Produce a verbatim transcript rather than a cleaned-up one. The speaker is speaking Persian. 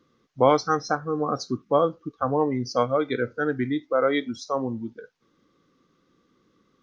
باز هم سهم ما از فوتبال تو تمام این سالها گرفتن بلیط برای دوستامون بوده.